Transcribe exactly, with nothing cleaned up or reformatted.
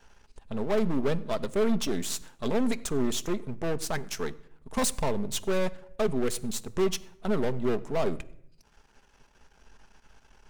And away we went like the very deuce, along Victoria Street and Board Sanctuary, across Parliament Square, over Westminster Bridge and along York Road.